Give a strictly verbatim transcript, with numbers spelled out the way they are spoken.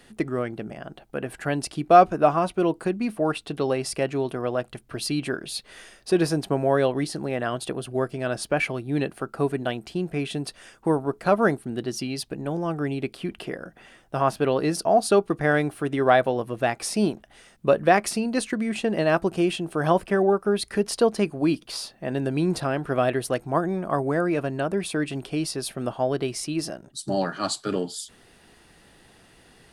the growing demand, but if trends keep up, the hospital could be forced to delay scheduled or elective procedures. Citizens Memorial recently announced it was working on a special unit for covid nineteen patients who are recovering from the disease but no longer need acute care. The hospital is also preparing for the arrival of a vaccine, but vaccine distribution and application for healthcare workers could still take weeks, and in the meantime, providers like Martin are wary of another surge in cases from the holiday season. Smaller hospitals